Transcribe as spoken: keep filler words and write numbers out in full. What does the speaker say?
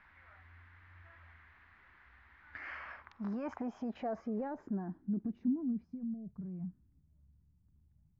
Если сейчас ясно, но почему мы все мокрые?